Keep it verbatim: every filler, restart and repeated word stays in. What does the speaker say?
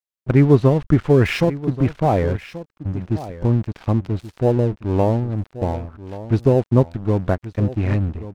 But he was off before a shot could be fired, and the disappointed hunters followed long and far, resolved not to go back empty-handed.